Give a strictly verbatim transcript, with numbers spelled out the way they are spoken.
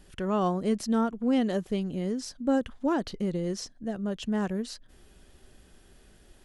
After all, it's not when a thing is, but what it is, that much matters.